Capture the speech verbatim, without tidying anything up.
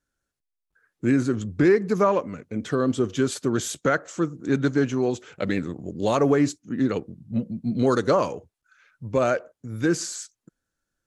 This is a big development in terms of just the respect for individuals. I mean, a lot of ways, you know, m- more to go, but this